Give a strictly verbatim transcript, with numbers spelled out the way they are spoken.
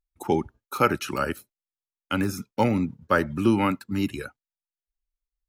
quote, cottage life and is owned by Bluant Media.